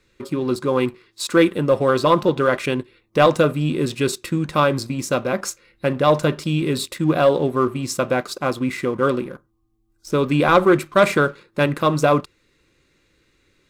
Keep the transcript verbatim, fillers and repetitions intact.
molecule is going straight in the horizontal direction, delta V is just two times V sub x, and delta T is two L over V sub x as we showed earlier. So the average pressure then comes out